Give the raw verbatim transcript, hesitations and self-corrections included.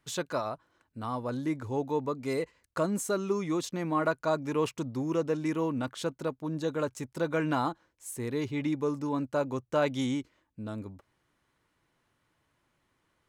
ಆಕರ್ಷಕ! ನಾವ್ ಅಲ್ಲಿಗ್ ಹೋಗೋ ಬಗ್ಗೆ ಕನ್ಸಲ್ಲೂ ಯೋಚ್ನೆ ಮಾಡಕ್ಕಾಗ್ದಿರೋಷ್ಟ್ ದೂರದಲ್ಲಿರೋ ನಕ್ಷತ್ರಪುಂಜಗಳ ಚಿತ್ರಗಳ್ನ ಸೆರೆಹಿಡೀಬಲ್ದು ಅಂತ ಗೊತ್ತಾಗಿ ನಂಗ್ ಭ